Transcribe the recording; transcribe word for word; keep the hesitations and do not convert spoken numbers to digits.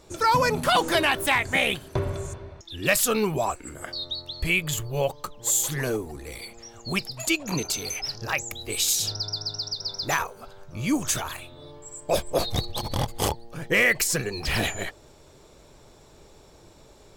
Throwing coconuts at me! Lesson one. Pigs walk slowly, with dignity like this. Now, you try. Excellent.